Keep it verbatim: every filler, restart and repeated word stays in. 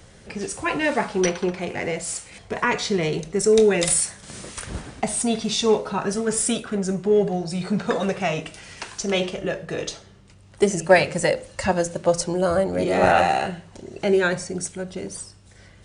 because it's quite nerve-wracking making a cake like this. But actually, there's always a sneaky shortcut. There's always sequins and baubles you can put on the cake to make it look good. This is great because it covers the bottom line really yeah. well. Any icing splodges.